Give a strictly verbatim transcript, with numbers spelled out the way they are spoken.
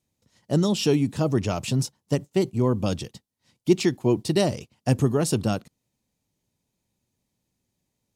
And they'll show you coverage options that fit your budget. Get your quote today at Progressive dot com.